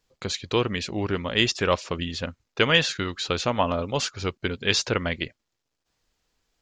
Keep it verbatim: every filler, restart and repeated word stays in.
hakkaski Tormis uurima Eesti rahvaviise. Tema eeskujuks sai samal ajal Moskvas õppinud Ester Mägi.